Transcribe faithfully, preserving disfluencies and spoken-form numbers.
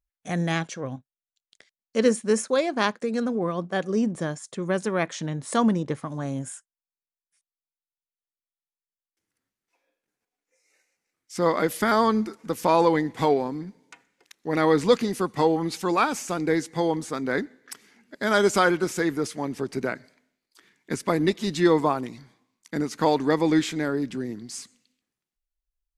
and natural. It is this way of acting in the world that leads us to resurrection in so many different ways. So I found the following poem when I was looking for poems for last Sunday's Poem Sunday, and I decided to save this one for today. It's by Nikki Giovanni, and it's called Revolutionary Dreams.